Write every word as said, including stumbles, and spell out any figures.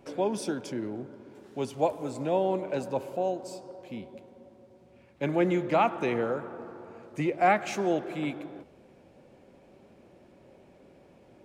Closer to was what was known as the false peak. And when you got there, the actual peak